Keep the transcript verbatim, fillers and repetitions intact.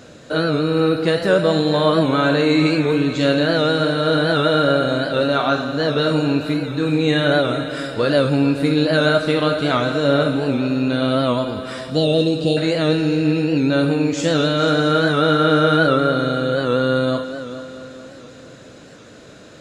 أن كتب الله عليهم الجلاء لعذبهم في الدنيا ولهم في الآخرة عذاب النار ذلك بأنهم شاقوا